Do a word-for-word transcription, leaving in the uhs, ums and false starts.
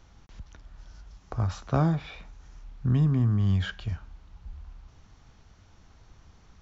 поставь мимимишки